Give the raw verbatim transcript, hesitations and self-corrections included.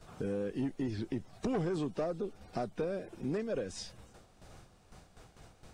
é, e, e, e por resultado até nem merece.